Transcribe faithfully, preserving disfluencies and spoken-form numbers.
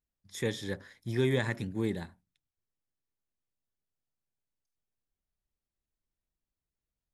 确实一个月还挺贵的。